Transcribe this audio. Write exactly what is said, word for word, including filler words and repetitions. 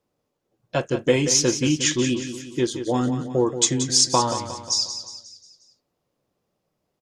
At the base of each leaf is one or two spines.